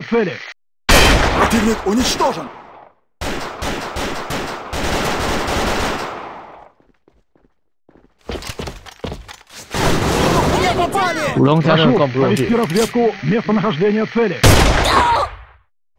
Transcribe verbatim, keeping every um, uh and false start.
Цели. Противник уничтожен. Прошу провести разведку местонахождения цели.